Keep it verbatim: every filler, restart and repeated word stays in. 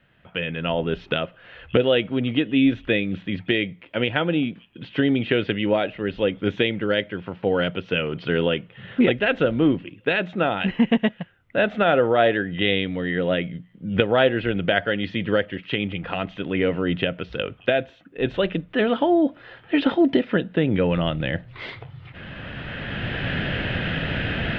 and all this stuff. But like when you get these things, these big, I mean, how many streaming shows have you watched where it's like the same director for four episodes? Or like, yeah. like that's a movie. That's not, that's not a writer game where you're like, the writers are in the background. You see directors changing constantly over each episode. That's, it's like, a, there's a whole, there's a whole different thing going on there.